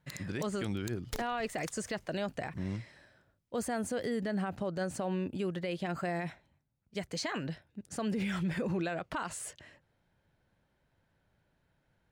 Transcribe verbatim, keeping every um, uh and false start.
Drick och så, om du vill. Ja, exakt. Så skrattar ni åt det. Mm. Och sen så i den här podden som gjorde dig kanske jättekänd, som du gör med Ola Rapace,